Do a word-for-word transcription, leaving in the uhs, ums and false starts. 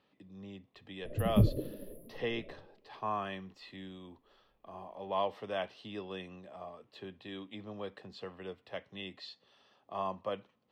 need to be addressed, take time to uh, allow for that healing uh, to do, even with conservative techniques. Um, but